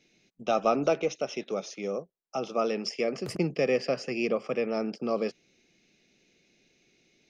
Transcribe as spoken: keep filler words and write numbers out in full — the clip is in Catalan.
Davant d'aquesta situació, als valencians els interessa seguir ofrenant noves...